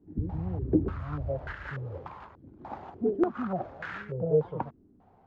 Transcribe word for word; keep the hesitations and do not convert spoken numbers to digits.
你这不好，